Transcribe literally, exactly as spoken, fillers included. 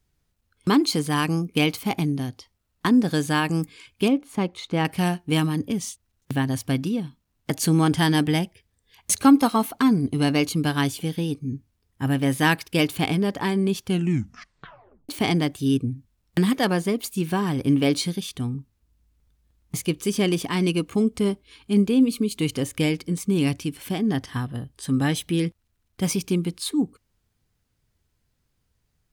Manche sagen, Geld verändert. Andere sagen, Geld zeigt stärker, wer man ist. Wie war das bei dir? Dazu Montana Black: Es kommt darauf an, über welchen Bereich wir reden. Aber wer sagt, Geld verändert einen nicht, der lügt. Geld verändert jeden. Man hat aber selbst die Wahl, in welche Richtung. Es gibt sicherlich einige Punkte, in denen ich mich durch das Geld ins Negative verändert habe. Zum Beispiel, dass ich den Bezug